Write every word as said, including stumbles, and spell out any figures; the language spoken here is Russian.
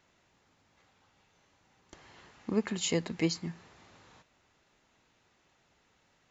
выключи эту песню